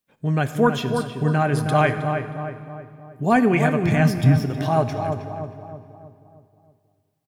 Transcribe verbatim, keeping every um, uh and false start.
when my fortunes were not as dire? Why do we have a past due for the pile driver?